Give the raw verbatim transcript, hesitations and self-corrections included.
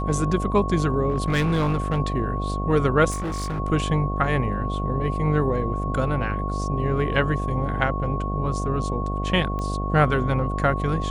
as the difficulties arose mainly on the frontiers, where the restless and pushing pioneers were making their way with gun and axe. Nearly everything that happened was the result of chance, rather than of calculation.